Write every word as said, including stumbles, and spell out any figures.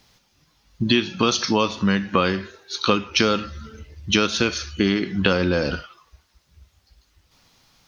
This bust was made by sculptor Joseph A. Dallaire.